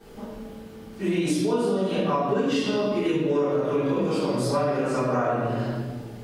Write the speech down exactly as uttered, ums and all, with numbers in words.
при использовании обычного перебора, который только что мы с вами разобрали.